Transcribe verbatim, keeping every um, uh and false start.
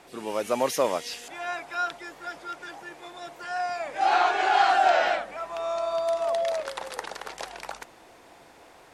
Próbować zamorsować. Wielka Orkiestra Świątecznej Pomocy!